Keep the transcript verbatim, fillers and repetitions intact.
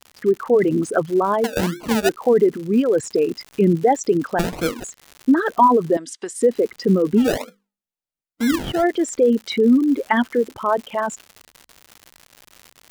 recordings of live and pre-recorded real estate investing classes, not all of them specific to Mobile. Be sure to stay tuned after the podcast